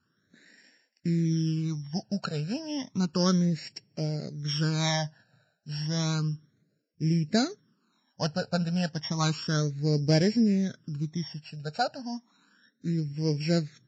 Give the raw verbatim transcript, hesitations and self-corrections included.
І в Україні натомість вже з літа, от пандемія почалася в березні дві тисячі двадцятого, і вже в